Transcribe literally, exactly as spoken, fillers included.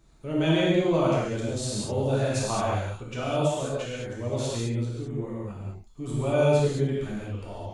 There are many who do larger business and hold their heads higher, but Giles Fletcher is well esteemed as a good workman, whose wares can be depended upon.